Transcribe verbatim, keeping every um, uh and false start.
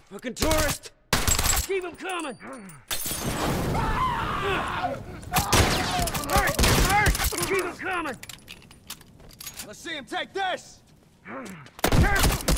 Fucking tourist! Keep him coming! Hurry! Hurry! Keep him coming! Let's see him take this!